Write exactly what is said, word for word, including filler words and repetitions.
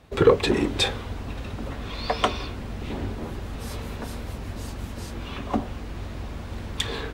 Put up to eight.